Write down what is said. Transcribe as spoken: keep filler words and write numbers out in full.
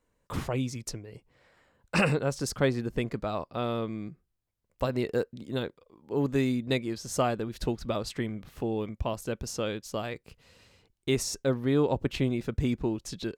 crazy to me. That's just crazy to think about. Um, by the uh, you know, all the negatives aside that we've talked about with streaming before in past episodes, like it's a real opportunity for people to just